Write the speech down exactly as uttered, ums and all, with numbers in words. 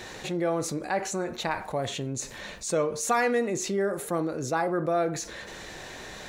Going some excellent chat questions. So Simon is here from Zyberbugs.